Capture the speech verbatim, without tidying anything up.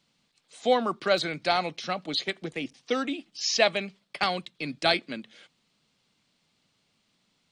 Former President Donald Trump was hit with a thirty-seven count indictment